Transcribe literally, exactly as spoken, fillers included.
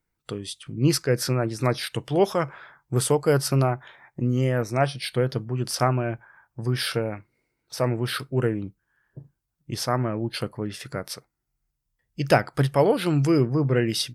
То есть низкая цена не значит, что плохо, высокая цена не значит, что это будет самая высшая, самый высший уровень и самая лучшая квалификация. Итак, предположим, вы выбрали